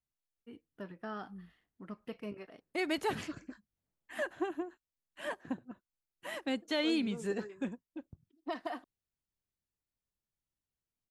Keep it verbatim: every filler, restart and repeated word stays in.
リットルがうん。もうろっぴゃくえんぐらい。え、めちゃ、めっちゃすごい、すごい、すいい水。ごい。